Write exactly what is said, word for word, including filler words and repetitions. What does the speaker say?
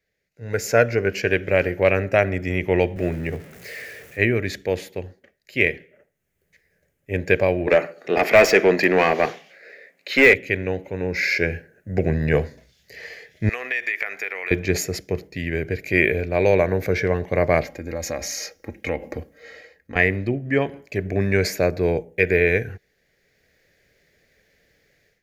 Un messaggio per celebrare i quaranta anni di Nicolò Bugno. E io ho risposto: chi è? Niente paura, la frase continuava: chi è che non conosce Bugno? Non ne decanterò le gesta sportive, perché la Lola non faceva ancora parte della S A S, purtroppo, ma è indubbio che Bugno è stato ed è